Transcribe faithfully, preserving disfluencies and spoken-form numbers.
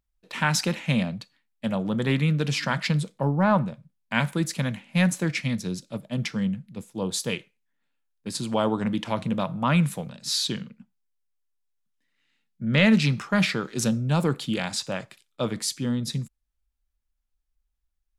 the task at hand and eliminating the distractions around them, athletes can enhance their chances of entering the flow state. This is why we're going to be talking about mindfulness soon. Managing pressure is another key aspect of experiencing